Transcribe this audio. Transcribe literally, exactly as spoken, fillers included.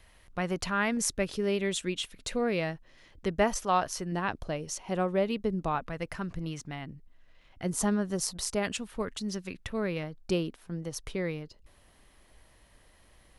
By the time speculators reached Victoria, the best lots in that place had already been bought by the company's men, and some of the substantial fortunes of Victoria date from this period.